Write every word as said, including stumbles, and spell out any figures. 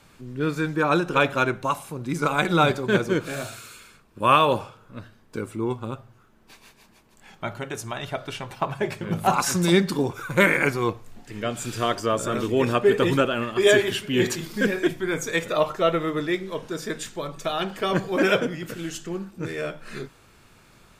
Nur sind wir alle drei gerade baff von dieser Einleitung. Also, ja. Wow, der Flo, ha? Man könnte jetzt meinen, ich habe das schon ein paar Mal gemacht. Was ein Intro. Also, den ganzen Tag saß er im Büro und hat mit der hunderteinundachtzig ja, ich, gespielt. Ich, ich, bin jetzt, ich bin jetzt echt auch gerade am Überlegen, ob das jetzt spontan kam oder wie viele Stunden er...